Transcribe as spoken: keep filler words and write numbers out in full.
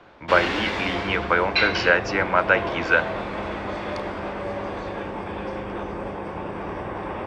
Бои линии фронта взятия Мадагиза.